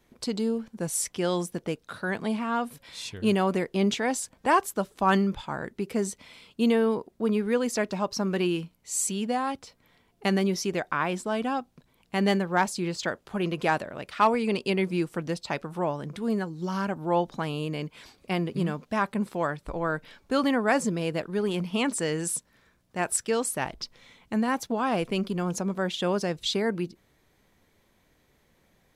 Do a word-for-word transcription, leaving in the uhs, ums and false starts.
to do, the skills that they currently have, sure. you know, their interests. That's the fun part because, you know, when you really start to help somebody see that and then you see their eyes light up and then the rest you just start putting together. Like, how are you going to interview for this type of role? And doing a lot of role playing and, and mm-hmm. you know, back and forth or building a resume that really enhances that skill set. And that's why I think, you know, in some of our shows I've shared, we